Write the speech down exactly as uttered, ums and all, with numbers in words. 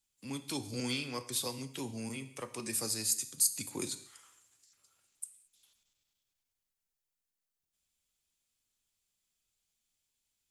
muito ruim, uma pessoa muito ruim para poder fazer esse tipo de de coisa.